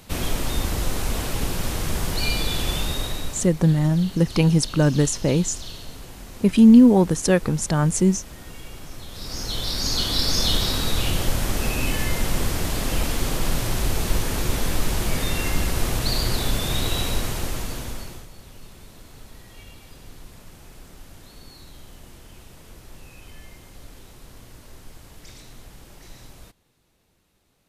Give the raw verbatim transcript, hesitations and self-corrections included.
said the man, lifting his bloodless face. "If you knew all the circumstances."